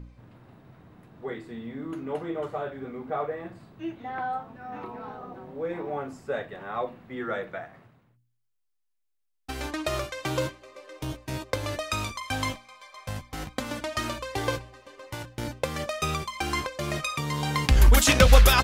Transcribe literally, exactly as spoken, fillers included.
Wait, so you, nobody knows how to do the moo cow dance? No. No. no. Wait one second, I'll be right back. What you know about